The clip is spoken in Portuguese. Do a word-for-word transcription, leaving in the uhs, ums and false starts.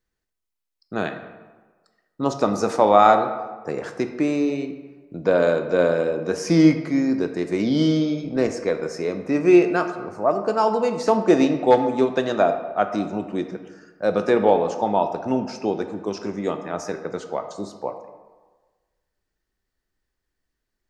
Não é? Nós estamos a falar da R T P, da, da, da S I C, da T V I, nem sequer da C M T V. Não, estamos a falar do canal do Benfica. Isto é um bocadinho como, e eu tenho andado ativo no Twitter, a bater bolas com malta que não gostou daquilo que eu escrevi ontem acerca das claques do Sporting.